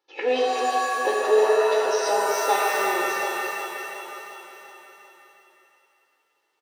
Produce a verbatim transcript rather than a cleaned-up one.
Treat the good for some seconds.